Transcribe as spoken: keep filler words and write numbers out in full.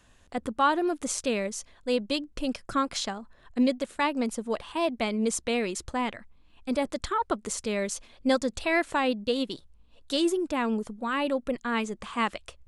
At the bottom of the stairs lay a big pink conch shell amid the fragments of what had been Miss Barry's platter, and at the top of the stairs knelt a terrified Davy, gazing down with wide-open eyes at the havoc.